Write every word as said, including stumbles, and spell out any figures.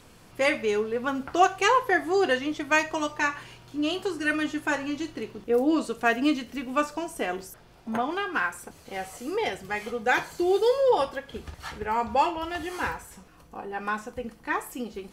Ferveu, levantou aquela fervura, a gente vai colocar quinhentas gramas de farinha de trigo. Eu uso farinha de trigo Vasconcelos. Mão na massa. É assim mesmo, vai grudar tudo um no outro aqui. Vai virar uma bolona de massa. Olha, a massa tem que ficar assim, gente.